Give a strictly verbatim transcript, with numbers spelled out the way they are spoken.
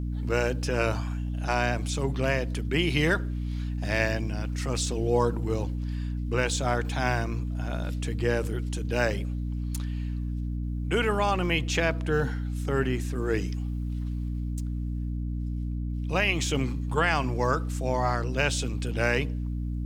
But uh, I am so glad to be here, and I trust the Lord will bless our time uh, together today. Deuteronomy chapter thirty-three. Laying some groundwork for our lesson today.